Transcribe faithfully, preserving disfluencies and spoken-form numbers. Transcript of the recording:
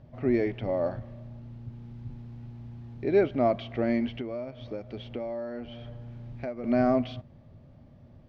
Creator. It is not strange to us that the stars have announced